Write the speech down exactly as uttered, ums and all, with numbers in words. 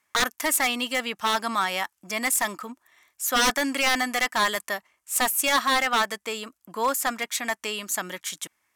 അർദ്ധസൈനിക വിഭാഗമായ ജനസംഘും സ്വാതന്ത്ര്യാനന്തര കാലത്ത് സസ്യാഹാരവാദത്തെയും ഗോസംരക്ഷണത്തെയും സംരക്ഷിച്ചു.